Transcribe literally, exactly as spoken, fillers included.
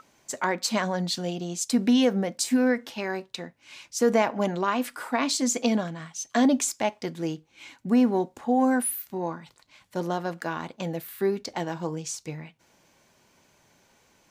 It's our challenge, ladies, to be of mature character so that when life crashes in on us unexpectedly, we will pour forth the love of God and the fruit of the Holy Spirit.